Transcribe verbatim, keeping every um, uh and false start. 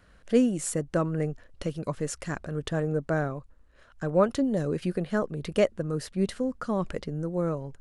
"Please," said Dummling, taking off his cap and returning the bow, "I want to know if you can help me to get the most beautiful carpet in the world."